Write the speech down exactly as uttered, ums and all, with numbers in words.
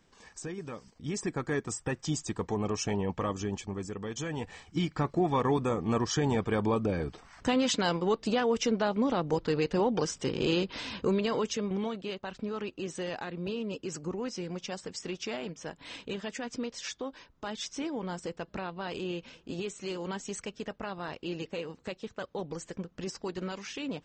Саида, есть ли какая-то статистика по нарушениям прав женщин в Азербайджане и какого рода нарушения преобладают? Конечно, вот я очень давно работаю в этой области, и у меня очень многие партнеры из Армении, из Грузии, мы часто встречаемся. И хочу отметить, что почти у нас это права, и если у нас есть какие-то права или в каких-то областях происходят нарушения,